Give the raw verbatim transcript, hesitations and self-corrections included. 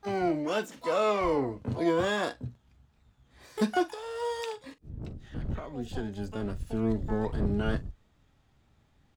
Boom, let's go. Look at that. I probably should have just done a through bolt and nut.